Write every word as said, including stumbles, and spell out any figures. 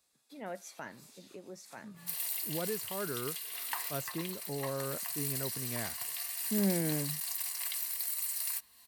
you know, it's fun. It, it was fun. What is harder, busking or being an opening act? Hmm.